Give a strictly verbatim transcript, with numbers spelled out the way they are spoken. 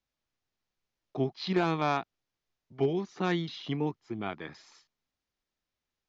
こちらは防災下妻です。